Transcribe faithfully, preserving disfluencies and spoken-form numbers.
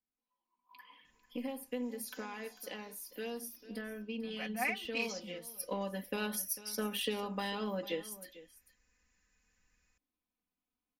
He has been described as first Darwinian sociologist or the first social biologist.